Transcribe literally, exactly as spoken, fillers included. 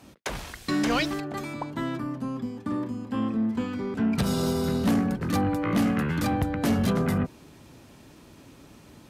Yoink!